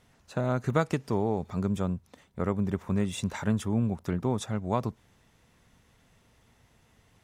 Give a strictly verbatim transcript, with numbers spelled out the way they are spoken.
자, 그 밖에 또 방금 전 여러분들이 보내주신 다른 좋은 곡들도 잘 모아뒀